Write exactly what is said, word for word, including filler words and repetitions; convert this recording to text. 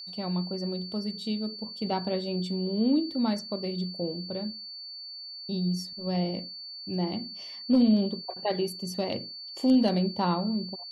que é uma coisa muito positiva, porque dá pra gente muito mais poder de compra, e isso é, né, no mundo capitalista isso é fundamental, então